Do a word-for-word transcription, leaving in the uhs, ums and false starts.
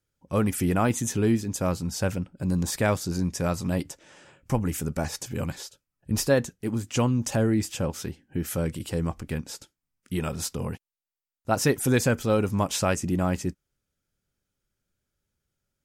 only for United to lose in two thousand seven, and then the Scousers in two thousand eight, probably for the best, to be honest. Instead, it was John Terry's Chelsea who Fergie came up against. You know the story. That's it for this episode of Much Cited United.